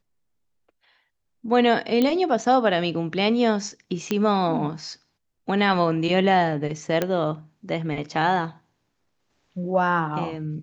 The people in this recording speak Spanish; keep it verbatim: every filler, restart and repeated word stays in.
Bueno, el año pasado para mi cumpleaños hicimos una bondiola de cerdo desmechada. Wow. em,